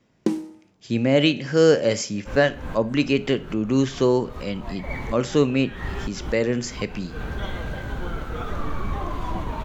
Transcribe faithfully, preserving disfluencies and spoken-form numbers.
he married her as he felt obligated to do so and it also made his parents happy